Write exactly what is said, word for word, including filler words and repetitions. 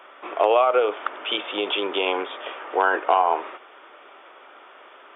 A lot of P C Engine games weren't um,